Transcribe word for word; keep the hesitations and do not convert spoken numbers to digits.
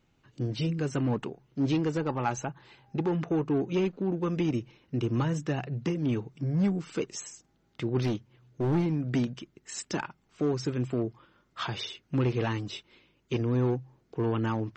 njinga za moto, njinga za kapalasa, ndipo mphoto yayikulu kwambiri ndi Mazda Demio New Face. Tikuti win big star four seven four hash mulekelanji inuyo kulowa nawo